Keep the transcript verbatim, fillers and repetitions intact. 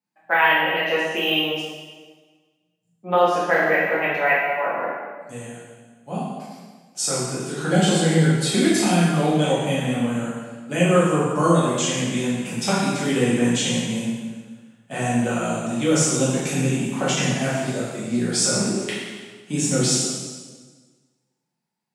friend, and it just seemed most appropriate for him to write them forward. Yeah. Well, so the, the credentials are here. Two-time gold medal Pan Am winner, Land Rover Burley champion, Kentucky three-day event champion, and uh, the U S Olympic Committee Equestrian Athlete of the Year. So he's no